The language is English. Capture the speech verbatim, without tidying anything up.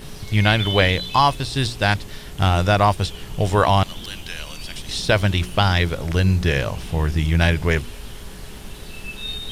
United Way offices. That uh, that office over on Lyndale. It's actually seventy-five Lyndale for the United Way